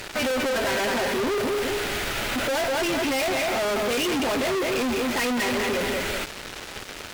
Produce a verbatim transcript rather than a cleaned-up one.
First thing is very important is time management.